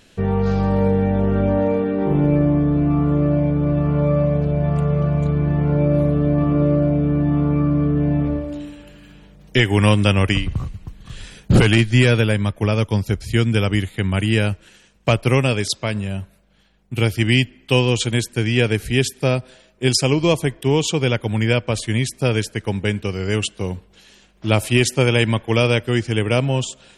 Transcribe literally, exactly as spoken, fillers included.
Egunon Danori. Feliz día de la Inmaculada Concepción de la Virgen María, patrona de España. Recibid todos en este día de fiesta el saludo afectuoso de la comunidad pasionista de este convento de Deusto. La fiesta de la Inmaculada que hoy celebramos